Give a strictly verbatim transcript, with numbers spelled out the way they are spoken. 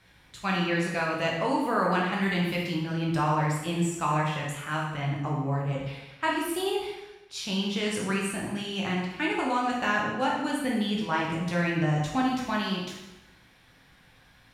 twenty years ago that over one hundred fifty million dollars in scholarships have been awarded. Have you seen changes recently? And kind of along with that, what was the need like during the twenty twenty